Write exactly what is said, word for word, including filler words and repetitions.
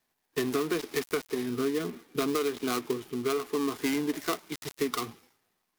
Entonces éstas se enrollan dándoles la acostumbrada forma cilíndrica y se secan.